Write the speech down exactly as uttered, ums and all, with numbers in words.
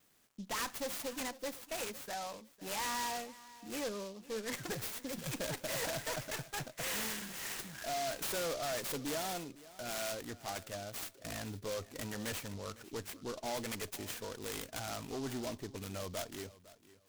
that's what's taking up this space. So, yeah, you who are listening. uh, so, all right, so beyond uh, your podcast and the book and your mission work, which we're all going to get to shortly, um, what would you want people to know about you?